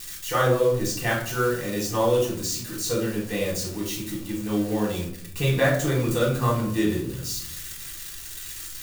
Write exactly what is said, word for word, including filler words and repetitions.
Shiloh, his capture, and his knowledge of the secret southern advance of which he could give no warning, came back to him with uncommon vividness.